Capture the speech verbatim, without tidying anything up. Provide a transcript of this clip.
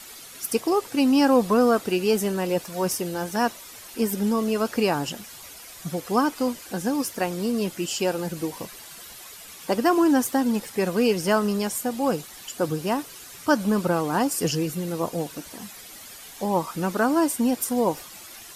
Стекло, к примеру, было привезено лет восемь назад из Гномьего Кряжа в уплату за устранение пещерных духов. Тогда мой наставник впервые взял меня с собой, чтобы я поднабралась жизненного опыта. Ох, набралась нет слов.